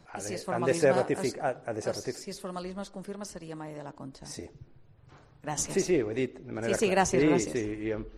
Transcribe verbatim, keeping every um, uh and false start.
Ha de, si és han de ser ratificat. Ha de ser ratificat. Si és formalisme es confirma seria María de la Concha. Sí. Gràcies. Sí, sí, ho he dit de manera sí, sí, gràcies, sí, gràcies. Sí, i